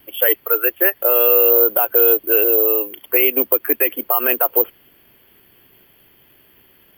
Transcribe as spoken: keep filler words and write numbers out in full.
șaisprezece, dacă pe ei după cât echipament a fost